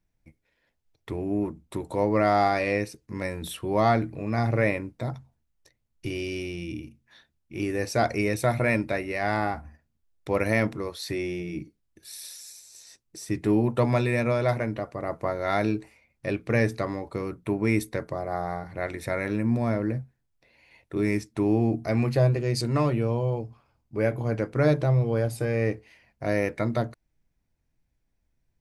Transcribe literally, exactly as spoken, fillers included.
Tú, tú cobras es mensual una renta y, y de esa, y esa renta ya, por ejemplo, si, si tú tomas el dinero de la renta para pagar el préstamo que tuviste para realizar el inmueble, tú, dices- tú, hay mucha gente que dice, no, yo voy a coger este préstamo, voy a hacer eh, tanta